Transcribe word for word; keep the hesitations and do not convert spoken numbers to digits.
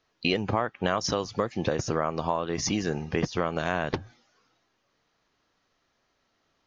Eaton Park now sells merchandise around the holiday season based around the ad.